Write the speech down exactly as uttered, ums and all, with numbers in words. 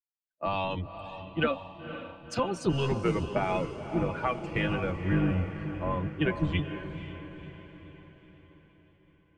Um, you know, tell us a little bit about, you know, how Canada really, um, you know, 'cause you